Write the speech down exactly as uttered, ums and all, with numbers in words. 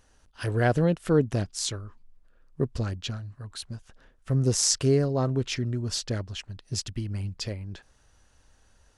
"I rather inferred that, sir," replied John Rokesmith, "from the scale on which your new establishment is to be maintained."